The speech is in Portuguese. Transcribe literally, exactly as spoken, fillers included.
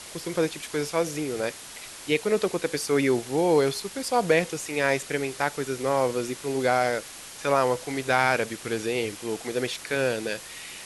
costumo fazer esse tipo de coisa sozinho, né? E aí quando eu tô com outra pessoa e eu vou, eu super sou aberto, assim, a experimentar coisas novas, ir pra um lugar, sei lá, uma comida árabe, por exemplo, ou comida mexicana.